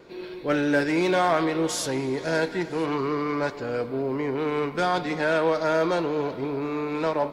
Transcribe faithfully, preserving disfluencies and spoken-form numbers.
والذين عملوا السيئات ثم تابوا من بعدها وآمنوا إن رب